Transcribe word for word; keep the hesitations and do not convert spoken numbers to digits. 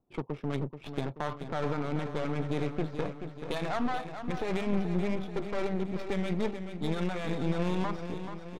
çok hoşuma gitmişti. Yani farklı tarzdan örnek vermek gerekirse. Yani ama mesela benim bugün söylediğim bir sisteme bir inanılmaz, yani inanılmaz